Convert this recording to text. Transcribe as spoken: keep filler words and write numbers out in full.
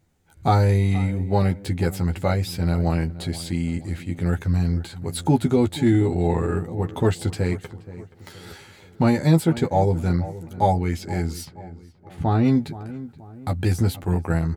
I wanted to get some advice and I wanted to see if you can recommend what school to go to or what course to take. My answer to all of them always is find a business program